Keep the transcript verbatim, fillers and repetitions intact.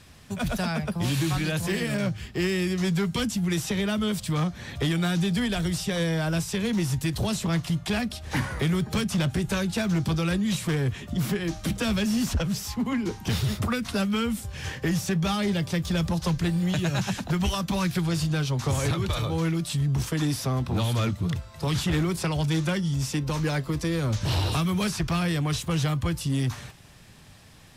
Oh putain, comment il est deux glacé. Et, euh, et mes deux potes, ils voulaient serrer la meuf, tu vois. Et il y en a un des deux, il a réussi à, à la serrer, mais ils étaient trois sur un clic-clac. Et l'autre pote, il a pété un câble pendant la nuit. Je fais, il fait, putain, vas-y, ça me saoule. Il plotte la meuf. Et il s'est barré, il a claqué la porte en pleine nuit. Euh, de bon rapport avec le voisinage encore. Et l'autre, bon, et l'autre, il lui bouffait les seins. Normal, quoi. Tranquille. Et l'autre, ça le rendait dingue. Il essayait de dormir à côté. Euh. Ah, mais moi, c'est pareil. Moi, je sais pas, j'ai un pote, il est.